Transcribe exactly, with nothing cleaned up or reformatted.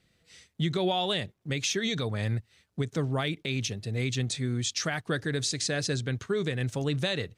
You go all in. Make sure you go in with the right agent, an agent whose track record of success has been proven and fully vetted.